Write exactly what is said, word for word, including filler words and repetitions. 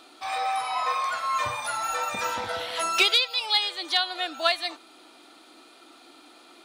Good evening, ladies and gentlemen, boys and